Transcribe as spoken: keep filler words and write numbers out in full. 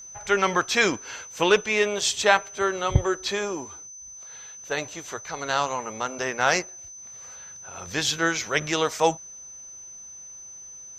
Chapter number two. Philippians chapter number two. Thank you for coming out on a Monday night. Uh, visitors, regular folk.